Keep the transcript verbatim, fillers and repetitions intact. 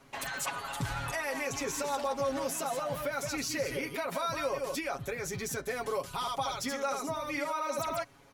É neste sábado no Salão Fest Xerri Carvalho, dia treze de setembro, a partir das nove horas da noite.